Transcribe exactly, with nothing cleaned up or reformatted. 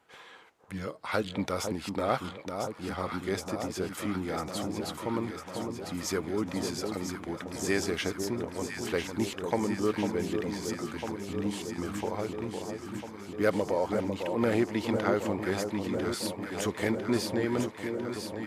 Wir halten das nicht nach. Wir haben Gäste, die seit vielen Jahren zu uns kommen, die sehr wohl dieses Angebot sehr, sehr schätzen und vielleicht nicht kommen würden, wenn wir dieses Angebot nicht mehr vorhalten. Wir haben aber auch einen nicht unerheblichen Teil von Gästen, die das zur Kenntnis nehmen